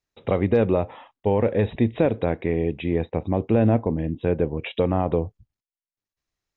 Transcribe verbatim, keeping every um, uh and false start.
travidebla por esti certa ke ĝi estas malplena komence de voĉdonado.